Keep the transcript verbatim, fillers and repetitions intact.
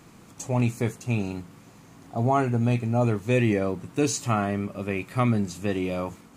twenty fifteen, I wanted to make another video, but this time of a Cummins video.